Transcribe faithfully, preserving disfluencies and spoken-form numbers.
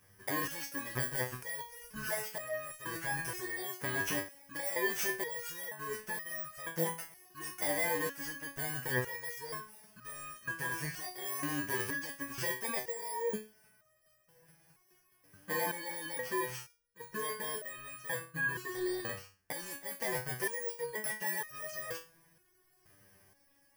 cursos que nos van a capacitar y ya está la línea telefónica. Se le agradezco mucho. Raúl Soto García, director de Infatec y encargado de este centro técnico de formación de inteligencia en inteligencia artificial. ¿Cómo está, Raúl? Hola, muy buenas noches. Estoy acá de Tailandia. Un gusto saludarlos. Oye, cuéntanos, ¿por qué viene convocatoria que ya se las